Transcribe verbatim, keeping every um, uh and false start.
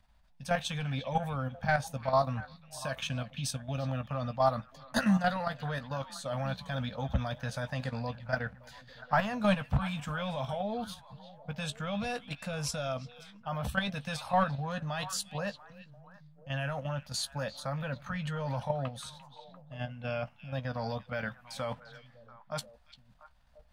it's actually going to be over and past the bottom section of piece of wood I'm going to put on the bottom. I don't like the way it looks, so I want it to kind of be open like this. I think it'll look better. I am going to pre-drill the holes with this drill bit because um, I'm afraid that this hard wood might split, and I don't want it to split. So I'm going to pre-drill the holes, and uh, I think it'll look better. So